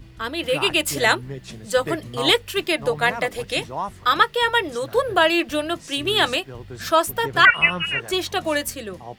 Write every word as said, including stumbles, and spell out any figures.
আমি রেগে গেছিলাম যখন ইলেকট্রিকের দোকানটা থেকে আমাকে আমার নতুন বাড়ির জন্য প্রিমিয়ামে সস্তা তার চেষ্টা করেছিল।